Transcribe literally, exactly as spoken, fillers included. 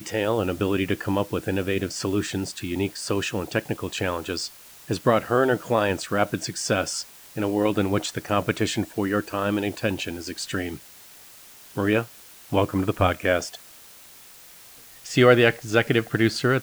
detail and ability to come up with innovative solutions to unique social and technical challenges has brought her and her clients rapid success in a world in which the competition for your time and attention is extreme. Maria, welcome to the podcast. So you are the executive producer